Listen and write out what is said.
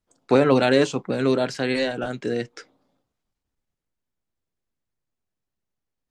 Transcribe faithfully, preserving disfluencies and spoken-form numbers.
pueden lograr eso, pueden lograr salir adelante de esto.